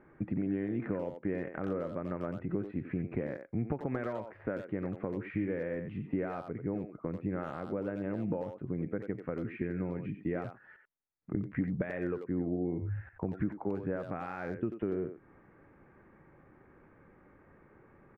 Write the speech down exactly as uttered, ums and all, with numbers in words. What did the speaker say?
milioni di copie, allora vanno avanti così finché, un po' come Rockstar che non fa uscire G T A perché comunque continua a guadagnare un botto, quindi perché fare uscire il nuovo G T A più bello, più con più cose da fare, tutto